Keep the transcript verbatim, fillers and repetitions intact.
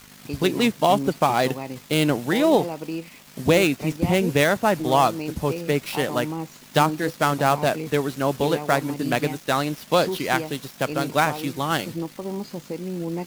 completely falsified in real ways. He's paying verified blogs to post fake shit. Like, doctors found out that there was no bullet fragments in Megan Thee Stallion's foot. She actually just stepped on glass. She's lying.